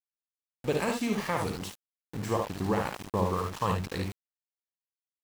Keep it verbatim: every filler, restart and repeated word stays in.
But as you haven't, interrupted the rat rather unkindly,